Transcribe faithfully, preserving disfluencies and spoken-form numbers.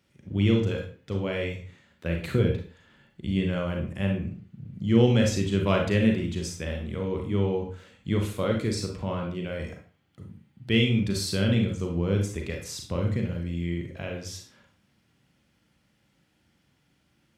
wield it the way they could, you know, and, and your message of identity just then, your your your focus upon, you know, being discerning of the words that get spoken over you as